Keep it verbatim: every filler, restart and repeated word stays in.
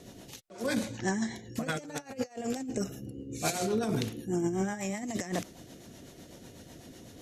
Ah, bakit ka nakaregalong ganito? Para ano lang eh. Ah, ayan, naghanap.